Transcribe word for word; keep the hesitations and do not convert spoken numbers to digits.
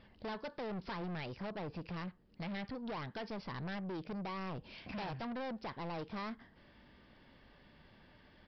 เราก็เติมไฟใหม่เข้าไปสิคะนะคะทุกอย่างก็จะสามารถดีขึ้นได้แต่ต้องเริ่มจากอะไรคะ